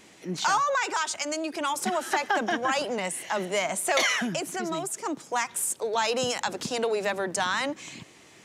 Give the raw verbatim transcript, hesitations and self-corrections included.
Oh my gosh, and then you can also affect the brightness of this. So it's the most complex lighting of a candle we've ever done.